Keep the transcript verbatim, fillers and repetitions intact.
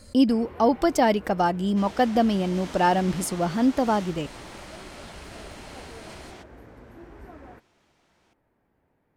ಇದು ಔಪಚಾರಿಕವಾಗಿ ಮೊಕದ್ದಮೆಯನ್ನು ಪ್ರಾರಂಭಿಸುವ ಹಂತವಾಗಿದೆ.